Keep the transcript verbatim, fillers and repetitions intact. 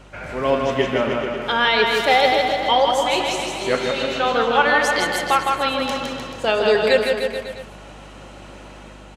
What all did you get done? I fed all the snakes, yep. Changed all their waters and spot cleaned, so they're good. good, good.